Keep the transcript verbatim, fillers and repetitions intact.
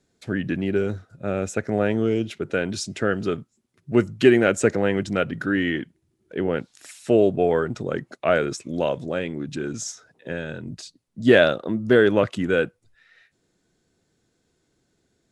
where you did need a, a second language, but then just in terms of with getting that second language and that degree, it went full bore into like, I just love languages. And yeah, I'm very lucky that